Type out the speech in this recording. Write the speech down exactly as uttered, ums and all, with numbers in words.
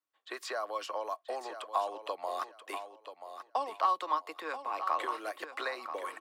Sitten siellä voisi olla olutautomaatti. Olutautomaatti työpaikalla. Kyllä, ja Playboyn